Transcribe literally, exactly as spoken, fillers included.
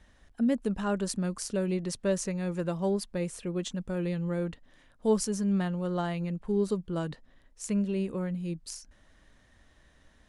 Amid the powder smoke slowly dispersing over the whole space through which Napoleon rode, horses and men were lying in pools of blood, singly or in heaps.